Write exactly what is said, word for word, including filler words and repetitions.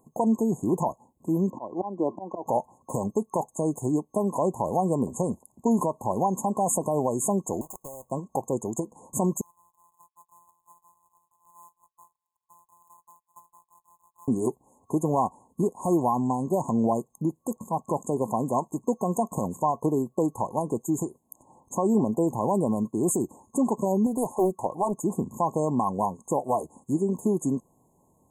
軍機曉台見台灣嘅邦交國強迫國際企業更改台灣嘅名稱，杯葛台灣參加世界衛生組織等國際組織，甚至佢仲話越係橫蠻嘅行為越激發國際嘅反感，亦都更加強化佢哋對台灣嘅支持。蔡英文對台灣人民表示，中國嘅呢啲去台灣主權化嘅蠻橫作為已經挑戰